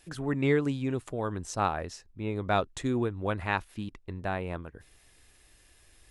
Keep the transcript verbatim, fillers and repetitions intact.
Eggs were nearly uniform in size, being about two and one half feet in diameter.